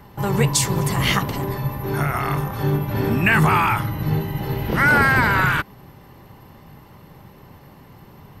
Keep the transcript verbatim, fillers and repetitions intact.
The ritual to happen. Uh, never! Ah!